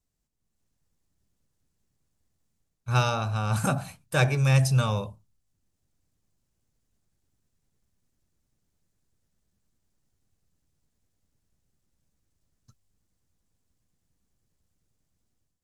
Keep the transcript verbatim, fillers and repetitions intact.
हाँ हाँ ताकि मैच ना हो।